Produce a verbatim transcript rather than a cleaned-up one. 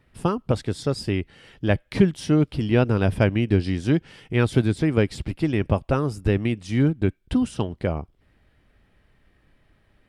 parce que ça, c'est la culture qu'il y a dans la famille de Jésus. Et ensuite de ça, il va expliquer l'importance d'aimer Dieu de tout son cœur.